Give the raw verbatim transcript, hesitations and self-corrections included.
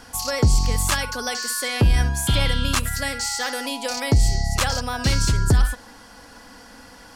Switch, get psycho like the say I am. Scared of me, you flinch. I don't need your wrenches. Y'all are my mentions. I